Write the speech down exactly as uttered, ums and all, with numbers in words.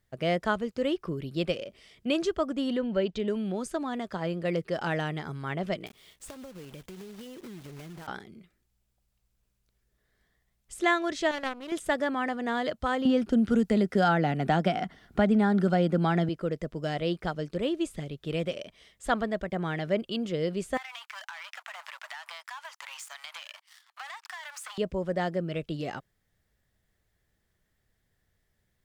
காவல்துறை கூறியது. நெஞ்சு பகுதியிலும் வயிற்றிலும் மோசமான காயங்களுக்கு ஆளான அம்மாணவன் சம்பவ இடத்திலேயே உயிரிழந்தான். ஸ்லாங்கூர் ஷாலாமில் சக மாணவனால் பாலியல் துன்புறுத்தலுக்கு ஆளானதாக பதினான்கு வயது மாணவி கொடுத்த புகாரை காவல்துறை விசாரிக்கிறது. சம்பந்தப்பட்ட மாணவன் இன்று விசாரணைக்கு அழைக்கப்படவிருப்பதாக காவல்துறை சொன்னது. பலாத்காரம் செய்யப்போவதாக மிரட்டிய